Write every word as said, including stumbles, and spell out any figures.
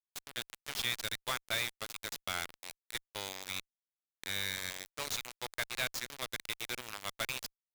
di quanta enfasi da Sparti, che poi eh, non si può candidare a Roma perché di Verona, ma Parigi